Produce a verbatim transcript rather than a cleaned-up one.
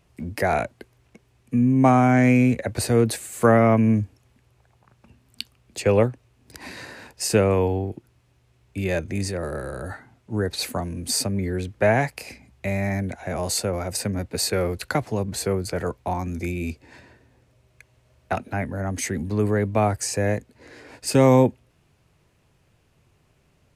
got my episodes from Chiller. So, yeah, these are rips from some years back. And I also have some episodes, a couple episodes that are on the Nightmare on Elm Street Blu-ray box set. So,